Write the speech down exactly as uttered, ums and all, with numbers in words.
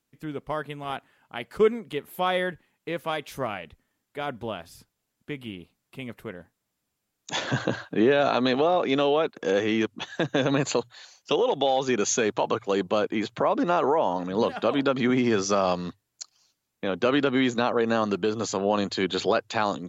through the parking lot. I couldn't get fired if I tried. God bless. Big E, king of Twitter. Yeah, I mean, well, you know what? Uh, he, I mean, it's a, it's a little ballsy to say publicly, but he's probably not wrong. I mean, look, no. W W E is, um, you know, W W E is not right now in the business of wanting to just let talent